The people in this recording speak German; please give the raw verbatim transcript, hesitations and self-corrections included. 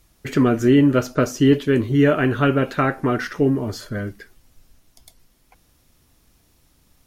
Ich möchte mal sehen, was passiert, wenn hier ein halber Tag mal Strom ausfällt.